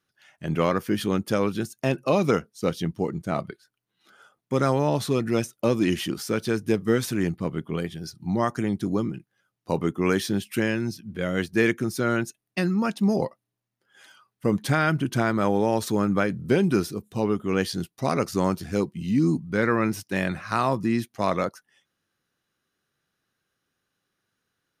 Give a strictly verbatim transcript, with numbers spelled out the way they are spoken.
and artificial intelligence and other such important topics. But I will also address other issues such as diversity in public relations, marketing to women, public relations trends, various data concerns, and much more. From time to time, I will also invite vendors of public relations products on to help you better understand how these products